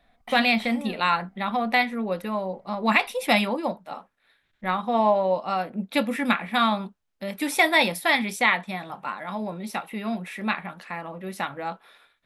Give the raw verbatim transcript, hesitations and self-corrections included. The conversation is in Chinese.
锻炼身体啦。然后，但是我就呃，我还挺喜欢游泳的。然后呃，这不是马上呃，就现在也算是夏天了吧？然后我们小区游泳池马上开了，我就想着。